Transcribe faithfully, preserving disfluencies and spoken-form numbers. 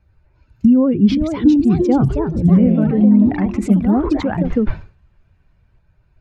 이월 이십삼일이죠. 네, 메르버른 아트센터 호주 아트